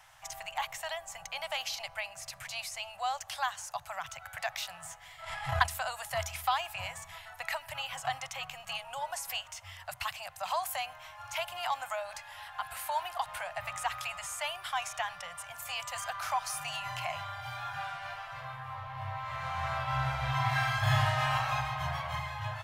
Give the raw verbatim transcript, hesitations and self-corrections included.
is for the excellence and innovation it brings to producing world-class operatic productions. And for over thirty-five years, the company has undertaken the enormous feat of packing up the whole thing, taking it on the road, and performing opera of exactly the same high standards in theatres across the U K.